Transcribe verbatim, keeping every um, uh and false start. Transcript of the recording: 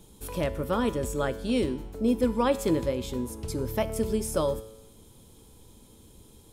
Healthcare providers like you need the right innovations to effectively solve